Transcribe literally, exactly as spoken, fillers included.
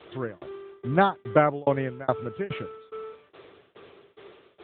Israel, not Babylonian mathematicians.